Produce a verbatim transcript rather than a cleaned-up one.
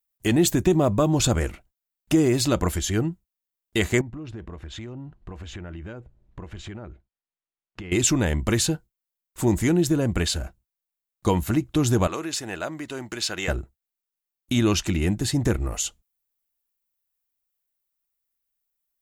En este tema vamos a ver ¿qué es la profesión? Ejemplos de profesión, profesionalidad, profesional. ¿Qué es una empresa? Funciones de la empresa. Conflictos de valores en el ámbito empresarial. Y los clientes internos.